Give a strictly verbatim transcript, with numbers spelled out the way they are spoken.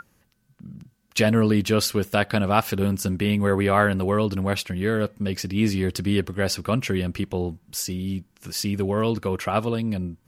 generally just with that kind of affluence and being where we are in the world in Western Europe makes it easier to be a progressive country, and people see see the world, go traveling, and